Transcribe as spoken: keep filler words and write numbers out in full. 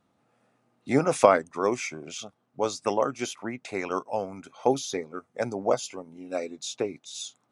Unified Grocers was the largest retailer-owned wholesaler in the western United States.